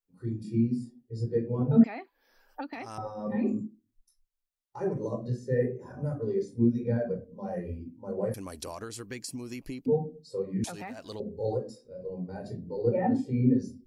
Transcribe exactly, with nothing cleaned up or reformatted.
cream cheese is a big one. Okay. Okay. Um, nice. I would love to say, I'm not really a smoothie guy, but my my wife and my daughters are big smoothie people. So usually okay. that little bullet, that little magic bullet yeah. machine is